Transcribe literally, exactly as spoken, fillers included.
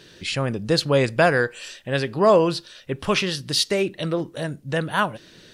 showing that this way is better. And as it grows, it pushes the state and, the, and them out.